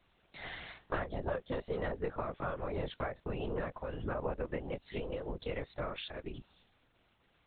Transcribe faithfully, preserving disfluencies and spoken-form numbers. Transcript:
هرگز کسی نزد کارفرمایش بدگویی نکن مبادا به نفرین او گرفتار شوی.